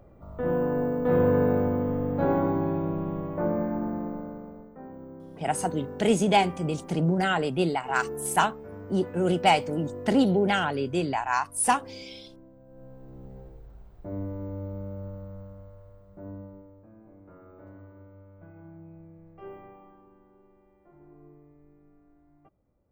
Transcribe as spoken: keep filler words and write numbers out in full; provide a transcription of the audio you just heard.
Era stato il presidente del Tribunale della Razza, lo ripeto, il Tribunale della Razza.